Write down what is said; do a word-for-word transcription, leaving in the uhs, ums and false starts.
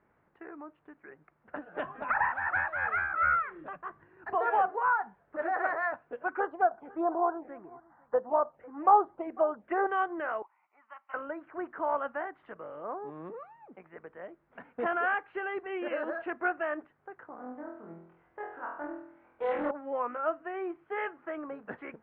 Too much to drink. But what was? But Christopher, the important thing is that what most people do not know is that the leek we call a vegetable, mm? Exhibit A, can actually be used to prevent the kind of leak that happens in one of these sieve thingamajig